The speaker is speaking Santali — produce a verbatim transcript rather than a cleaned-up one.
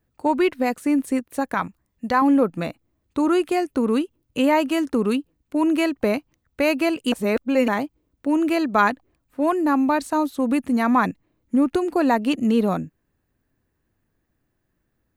ᱠᱳᱵᱷᱤᱰ ᱣᱮᱠᱥᱤᱱ ᱥᱤᱫ ᱥᱟᱠᱟᱢ ᱰᱟᱣᱩᱱᱞᱳᱰ ᱢᱮ ᱛᱩᱨᱩᱭᱜᱮᱞ ᱛᱩᱨᱩᱭ ,ᱮᱭᱟᱭᱜᱮᱞ ᱛᱩᱨᱩᱭ ,ᱯᱩᱱᱜᱮᱞ ᱯᱮ ,ᱯᱮᱜᱮᱞ ᱤᱨᱟᱹᱞ ,ᱯᱩᱱᱜᱮᱞ ᱵᱟᱨ ᱯᱷᱚᱱ ᱱᱚᱢᱵᱚᱨ ᱥᱟᱣ ᱥᱩᱵᱤᱫᱷ ᱧᱟᱢᱟᱱ ᱧᱩᱛᱩᱢ ᱠᱚ ᱞᱟᱹᱜᱤᱫ ᱱᱤᱨᱳᱱ ᱾